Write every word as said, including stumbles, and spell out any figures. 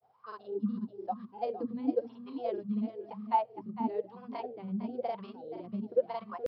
Nel documento si segnalano diversi aspetti su cui la Giunta intenda intervenire per risolvere questo